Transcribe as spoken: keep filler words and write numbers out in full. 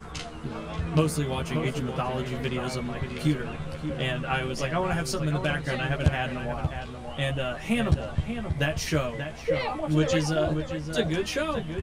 mostly watching ancient mythology videos on my computer, and I was like, I want to have something in the background I haven't had in a while. And uh, Hannibal, that show, which is a, which is a good show.